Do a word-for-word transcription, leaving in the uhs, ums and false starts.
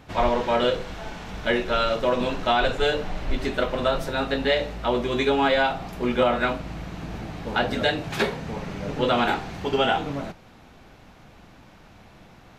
പറവറപ്പാട് തുടങ്ങും. കാലത്ത് ഈ ചിത്ര പ്രദർശനത്തിൻ്റെ ഔദ്യോഗികമായ ഉദ്ഘാടനം അജിതൻ പുതുമന പുതുമന